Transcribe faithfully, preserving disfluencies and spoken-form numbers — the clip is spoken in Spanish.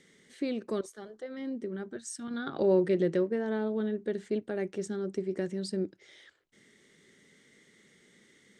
Perfil constantemente una persona o que le tengo que dar algo en el perfil para que esa notificación se...